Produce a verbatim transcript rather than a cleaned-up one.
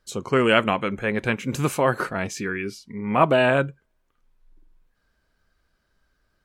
So clearly I've not been paying attention to the Far Cry series. My bad.